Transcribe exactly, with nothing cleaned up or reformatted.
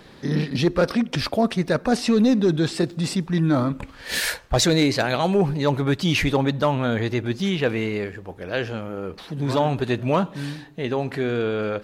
J'ai Patrick, je crois qu'il était passionné de, de cette discipline-là. Hein. Passionné, c'est un grand mot. Disons que petit, je suis tombé dedans, j'étais petit, j'avais, je sais pas quel âge, douze ans, peut-être moins. Mmh. Et donc, euh,